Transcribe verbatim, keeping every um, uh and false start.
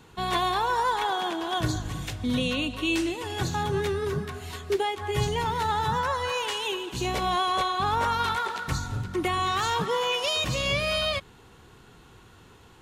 लेकिन हम बतलाए क्या दाग ये दिल